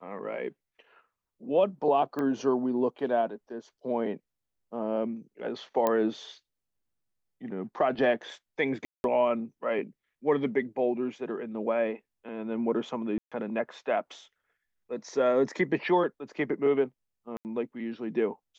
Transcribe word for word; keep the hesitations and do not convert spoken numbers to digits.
All right. What blockers are we looking at at this point um, as far as, you know, projects, things get on, right? What are the big boulders that are in the way? And then what are some of these kind of next steps? Let's uh, let's keep it short. Let's keep it moving um, like we usually do.